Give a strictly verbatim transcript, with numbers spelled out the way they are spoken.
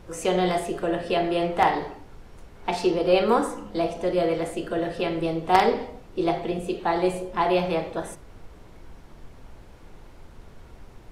Introducción a la psicología ambiental. Allí veremos la historia de la psicología ambiental y las principales áreas de actuación.